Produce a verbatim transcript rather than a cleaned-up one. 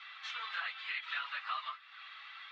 Sonra geri planda kalmak